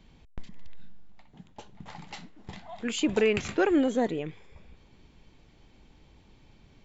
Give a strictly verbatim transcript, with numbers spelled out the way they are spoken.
включи брейншторм на заре